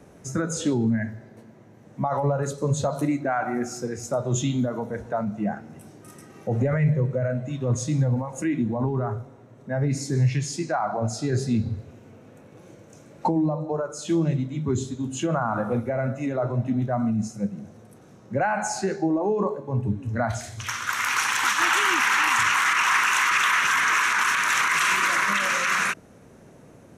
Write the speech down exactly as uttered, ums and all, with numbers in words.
Amministrazione, ma con la responsabilità di essere stato sindaco per tanti anni. Ovviamente ho garantito al sindaco Manfredi, qualora ne avesse necessità, qualsiasi collaborazione di tipo istituzionale per garantire la continuità amministrativa. Grazie, buon lavoro e buon tutto. Grazie.